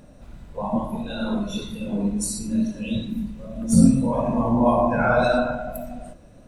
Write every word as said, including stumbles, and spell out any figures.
اللهم اغفر لنا ولشيخنا وللمسلمين اجمعين. والمصنف رحمه الله تعالى